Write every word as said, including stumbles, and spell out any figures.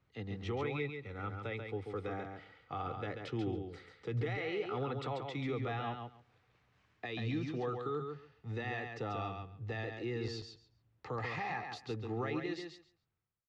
and enjoying it, and I'm thankful for that, uh, that tool. Today, I want to talk to you about a youth worker that, uh, that is perhaps the greatest